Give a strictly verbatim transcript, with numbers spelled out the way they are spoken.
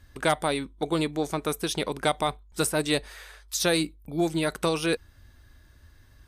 Gapa i ogólnie było fantastycznie od Gapa. W zasadzie trzej główni aktorzy.